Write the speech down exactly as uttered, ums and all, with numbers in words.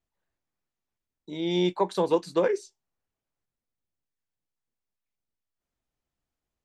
E qual que são os outros dois?